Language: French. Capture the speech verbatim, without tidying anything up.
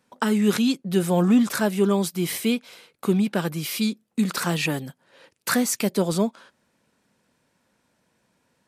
ahuri devant l'ultra-violence des faits commis par des filles ultra jeunes. treize à quatorze ans,